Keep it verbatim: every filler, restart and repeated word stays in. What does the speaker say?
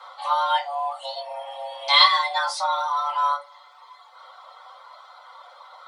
قالوا إنا نصارى